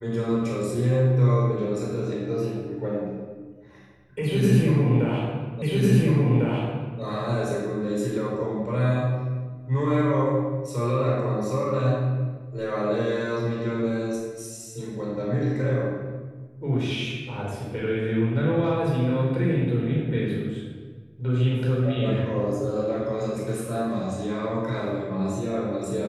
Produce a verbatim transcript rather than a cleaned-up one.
millón ochocientos, millón setecientos cincuenta. Eso es Y de si lo, segunda. Eso y es de si, segunda. ajá, de segunda. Y si lo compra nuevo, solo la consola, le vale dos millones cincuenta mil, creo. Ush, parce, pero de segunda no baja sino trescientos mil pesos. Doscientos La mil. cosa, la cosa es que está demasiado caro, demasiado, demasiado.